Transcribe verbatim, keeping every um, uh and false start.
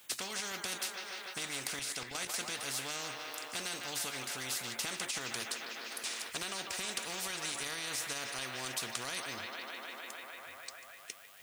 exposure a bit, maybe increase the whites a bit as well, and then also increase the temperature a bit. And then I'll paint over the areas that I want to brighten.